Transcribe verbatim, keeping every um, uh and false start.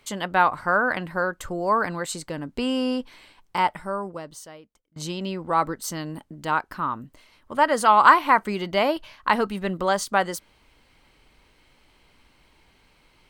about her and her tour and where she's going to be at her website, jeannie robertson dot com. Well, that is all I have for you today. I hope you've been blessed by this